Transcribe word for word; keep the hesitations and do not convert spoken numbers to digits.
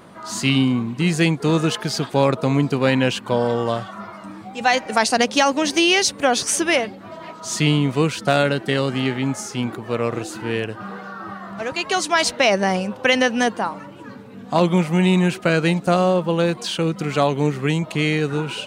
Sim, dizem todos que se portam muito bem na escola. E vai, vai estar aqui alguns dias para os receber? Sim, vou estar até ao dia vinte e cinco para os receber. Ora, o que é que eles mais pedem de prenda de Natal? Alguns meninos pedem tablets, outros alguns brinquedos.